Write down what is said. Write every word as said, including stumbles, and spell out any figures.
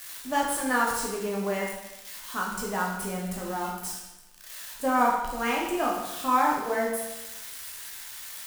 That's enough to begin with, Humpty Dumpty interrupts. There are plenty of hard words